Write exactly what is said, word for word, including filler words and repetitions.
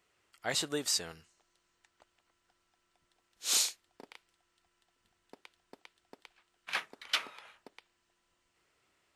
I should leave soon.